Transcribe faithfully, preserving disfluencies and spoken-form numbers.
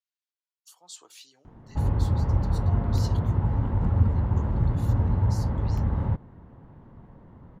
François Fillon défend son stéthoscope circulaire et des pommes de feuilles sans cuisiner.